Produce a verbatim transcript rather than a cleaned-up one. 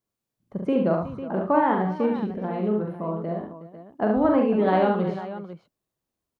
תוציא דוח על כל האנשים שהתראיינו בפורטר, עברו נגיד ראיון ראשון.